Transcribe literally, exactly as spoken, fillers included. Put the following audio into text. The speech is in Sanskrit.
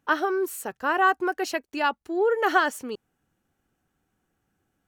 अहं सकारात्मकशक्त्या पूर्णः अस्मि।